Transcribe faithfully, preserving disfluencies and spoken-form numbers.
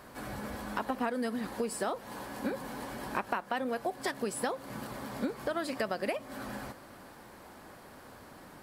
아빠 바른 왜 잡고 있어? 응? 아빠 안 바른 거야 꼭 잡고 있어? 응? 떨어질까봐 그래?